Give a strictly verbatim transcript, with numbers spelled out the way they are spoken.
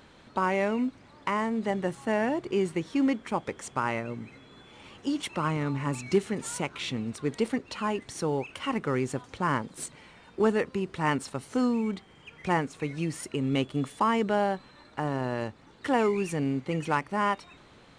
biome, and then the third is the humid tropics biome. Each biome has different sections with different types or categories of plants, whether it be plants for food, plants for use in making fiber, uh, clothes and things like that,